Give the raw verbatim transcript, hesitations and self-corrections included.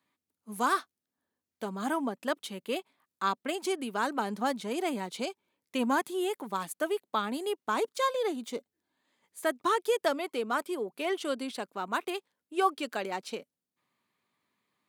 વાહ! તમારો મતલબ છે કે આપણે જે દિવાલ બાંધવા જઈ રહ્યા છીએ તેમાંથી એક વાસ્તવિક પાણીની પાઇપ ચાલી રહી છે? સદ્ભાગ્યે, તમે તેમાંથી ઉકેલ શોધી શકવા માટે યોગ્ય કડિયા છે.